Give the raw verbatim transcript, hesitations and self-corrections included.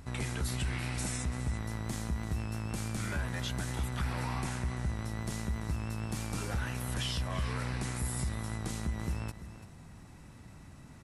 Industry. Management of power. Life assurance.